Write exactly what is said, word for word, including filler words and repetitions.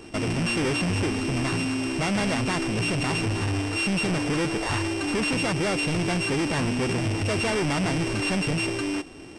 的银石维生素与钠，满满两大桶的圣达薯条，新鲜的胡萝卜块，厨师上不要前一单随意倒入锅中，再加入满满一桶山泉水。